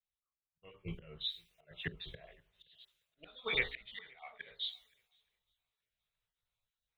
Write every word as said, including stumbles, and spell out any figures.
both of those uh, here today. Another way to think about this